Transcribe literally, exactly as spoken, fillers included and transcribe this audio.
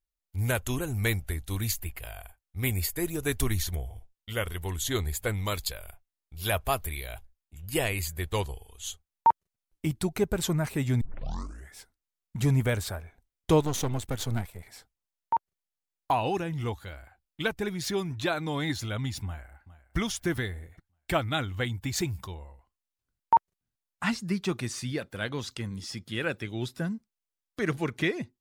Naturalmente Turística. Ministerio de Turismo. La revolución está en marcha. La patria ya es de todos. ¿Y tú qué personaje uni- Universal? Todos somos personajes. Ahora en Loja, la televisión ya no es la misma. Plus T V, Canal veinticinco. ¿Has dicho que sí a tragos que ni siquiera te gustan? ¿Pero por qué?